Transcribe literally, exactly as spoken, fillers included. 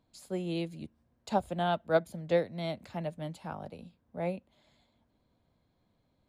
sleeve, you toughen up, rub some dirt in it kind of mentality, right?